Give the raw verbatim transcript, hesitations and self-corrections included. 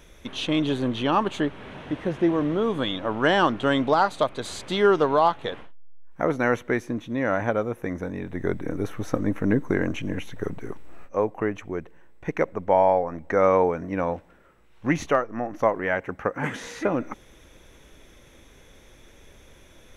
changes in geometry because they were moving around during blastoff to steer the rocket. I was an aerospace engineer. I had other things I needed to go do. This was something for nuclear engineers to go do. Oak Ridge would pick up the ball and go and, you know, restart the molten salt reactor. Pro I was so